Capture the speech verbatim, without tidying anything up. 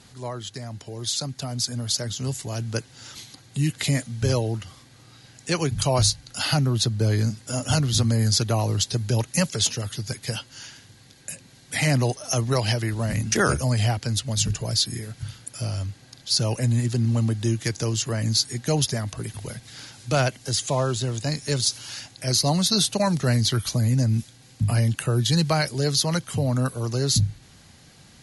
large downpours, sometimes intersections will flood, but you can't build. It would cost hundreds of billions, uh, hundreds of millions of dollars to build infrastructure that can handle a real heavy rain. Sure. It only happens once or twice a year. Um, so, and even when we do get those rains, it goes down pretty quick. But as far as everything, as, as long as the storm drains are clean, and I encourage anybody that lives on a corner or lives